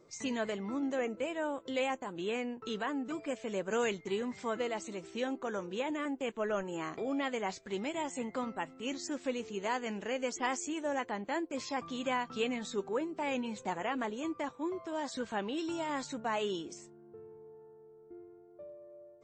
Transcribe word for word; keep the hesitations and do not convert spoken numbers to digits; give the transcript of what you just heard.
sino del mundo entero. Lea también, Iván Duque celebró el triunfo de la selección colombiana ante Polonia. Una de las primeras en compartir su felicidad en redes ha sido la cantante Shakira, quien en su cuenta en Instagram alienta junto a su familia a su país.